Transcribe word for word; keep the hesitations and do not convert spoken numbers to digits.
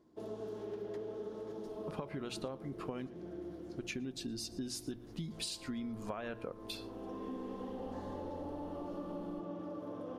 A popular stopping point for Trinities is the Deep Stream Viaduct.